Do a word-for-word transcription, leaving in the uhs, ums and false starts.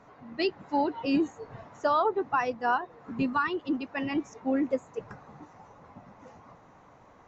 Bigfoot is served by the Devine Independent School District.